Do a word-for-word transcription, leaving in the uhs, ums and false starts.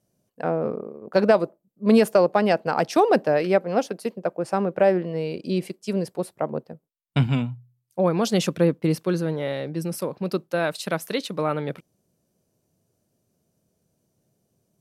Когда вот мне стало понятно, о чем это, я поняла, что это действительно такой самый правильный и эффективный способ работы. Угу. Ой, можно еще про переиспользование бизнесовых? Мы тут а, вчера встреча была, она мне